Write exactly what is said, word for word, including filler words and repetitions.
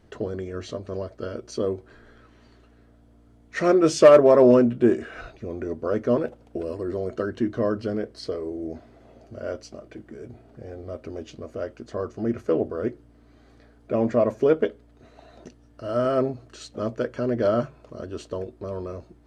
twenty or something like that. So trying to decide what I wanted to do. Do you want to do a break on it? Well, there's only thirty-two cards in it, so that's not too good. And not to mention the fact it's hard for me to fill a break. Don't try to flip it. I'm just not that kind of guy. I just don't, I don't know.